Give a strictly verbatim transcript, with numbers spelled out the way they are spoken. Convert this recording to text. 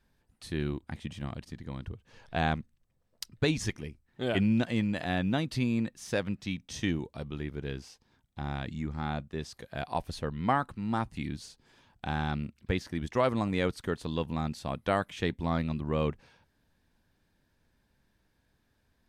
to... Actually, do you know, I just need to go into it. Um, basically, yeah. in in uh, nineteen seventy-two, I believe it is, uh, you had this uh, officer, Mark Matthews, um, basically was driving along the outskirts of Loveland, saw a dark shape lying on the road.